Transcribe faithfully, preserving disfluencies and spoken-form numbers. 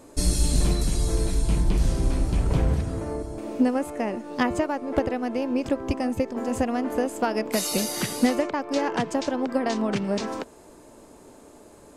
नमस्कार. आजच्या बातमीपत्रामध्ये मी तृप्ती कंसे तुमच्या सर्वांचं स्वागत करते. नजर टाकूया आजच्या प्रमुख घडामोडींवर.